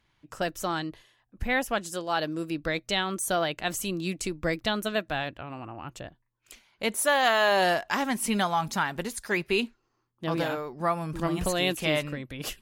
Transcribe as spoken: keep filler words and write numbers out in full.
clips on. Paris watches a lot of movie breakdowns, so like I've seen YouTube breakdowns of it, but I don't want to watch it. It's uh, I haven't seen it in a long time, but it's creepy. Oh, Although yeah. Roman Polanski, Roman Polanski can, is creepy.